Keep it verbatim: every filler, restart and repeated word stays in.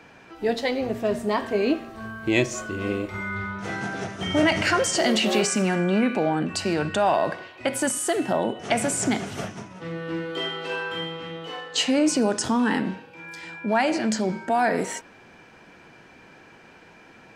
You're changing the first nappy. Yes, dear. When it comes to introducing your newborn to your dog, it's as simple as a sniff. Choose your time. Wait until both